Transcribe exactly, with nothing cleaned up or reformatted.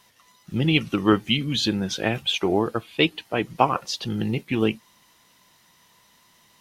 Many of the reviews in this app store are faked by bots to manipulate